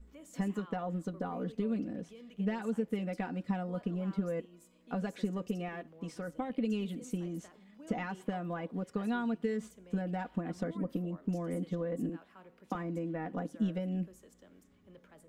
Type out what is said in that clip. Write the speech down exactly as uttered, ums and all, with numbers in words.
tens of thousands of dollars doing this. That was the thing that got me kind of looking into it. I was actually looking at these sort of marketing agencies to ask them, like, what's going on with this? So then at that point, I started looking more into it and finding that, like, even